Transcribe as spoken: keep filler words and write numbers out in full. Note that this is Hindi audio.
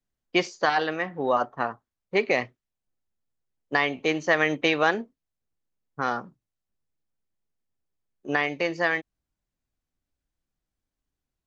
किस साल में हुआ था? ठीक है। Nineteen seventy one. हाँ। Nineteen seventy.